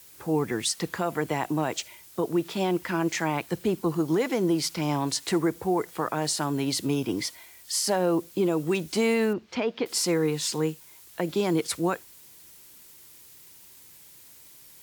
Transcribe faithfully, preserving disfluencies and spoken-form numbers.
porters to cover that much, but we can contract the people who live in these towns to report for us on these meetings. So, you know, we do take it seriously. Again, it's what